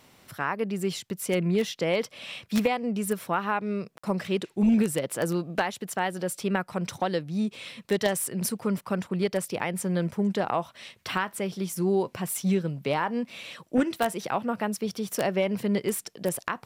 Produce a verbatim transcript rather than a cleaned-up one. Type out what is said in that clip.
Frage, die sich speziell mir stellt. Wie werden diese Vorhaben konkret umgesetzt? Also beispielsweise das Thema Kontrolle. Wie wird das in Zukunft kontrolliert, dass die einzelnen Punkte auch tatsächlich so passieren werden? Und was ich auch noch ganz wichtig zu erwähnen finde, ist das Abkommen